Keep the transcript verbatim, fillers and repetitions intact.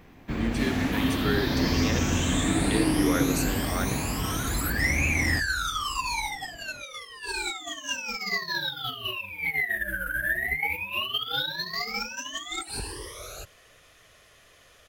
YouTube, thanks for tuning in. If you are listening on